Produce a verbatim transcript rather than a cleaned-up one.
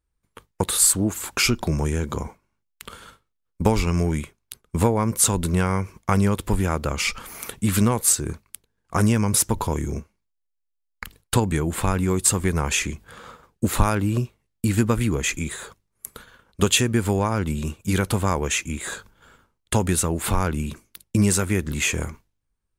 od słów krzyku mojego. Boże mój, wołam co dnia, a nie odpowiadasz, i w nocy, a nie mam spokoju. Tobie ufali ojcowie nasi, ufali i wybawiłeś ich. Do Ciebie wołali i ratowałeś ich. Tobie zaufali i nie zawiedli się.